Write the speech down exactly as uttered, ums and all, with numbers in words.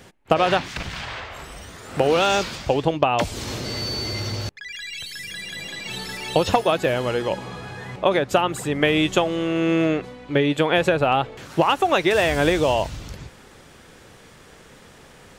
大爆炸冇啦，普通爆。我抽過一隻啊嘛呢個。OK， 暫時未中未中 S S 啊，畫風係幾靚啊呢個。